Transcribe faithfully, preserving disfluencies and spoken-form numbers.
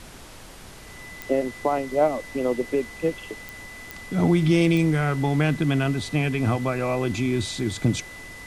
and find out, you know, the big picture. Are we gaining uh, momentum and understanding how biology is, is constructed?